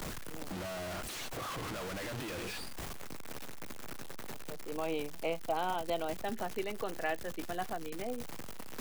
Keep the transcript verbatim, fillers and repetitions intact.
una, una buena cantidad. Decimos, y está, ya no es tan fácil encontrarse así con la familia y